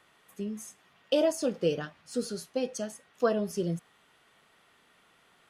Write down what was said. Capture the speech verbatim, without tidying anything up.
Hastings era soltera, sus sospechas fueron silenciadas.